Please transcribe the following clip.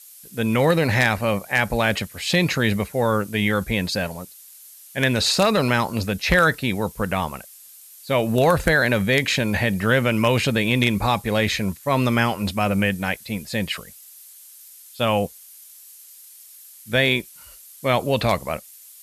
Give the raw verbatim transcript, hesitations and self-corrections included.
the northern half of Appalachia for centuries before the European settlements. And in the southern mountains, the Cherokee were predominant. So warfare and eviction had driven most of the Indian population from the mountains by the mid-nineteenth century. So they, well, we'll talk about it.